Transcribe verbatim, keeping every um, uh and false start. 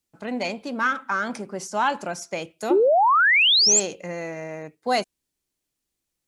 sorprendenti, ma ha anche questo altro aspetto che eh, può essere